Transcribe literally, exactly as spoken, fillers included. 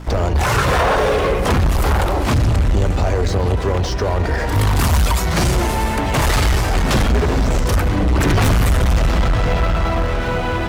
Done. The Empire's only grown stronger.